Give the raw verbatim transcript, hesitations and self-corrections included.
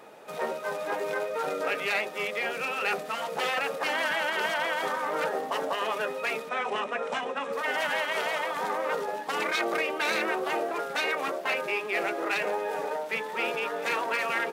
But Yankee Doodle left on Patterson. Upon his face there was a coat of brown. For every man Uncle Sam was fighting in a trench between each cow